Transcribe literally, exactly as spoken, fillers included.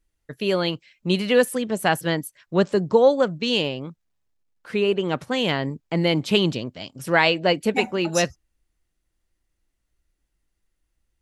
feeling, need to do a sleep assessments with the goal of being creating a plan and then changing things, right? Like typically yes. with